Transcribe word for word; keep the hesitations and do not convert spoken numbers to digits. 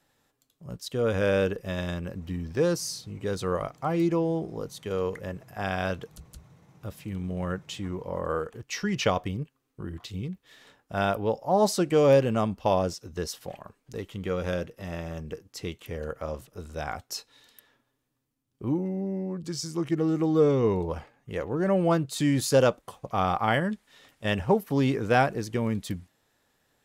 Let's go ahead and do this. You guys are idle. Let's go and add a few more to our tree chopping routine. Uh, we'll also go ahead and unpause this farm. They can go ahead and take care of that. Ooh, this is looking a little low. Yeah, we're going to want to set up uh, iron, and hopefully that is going to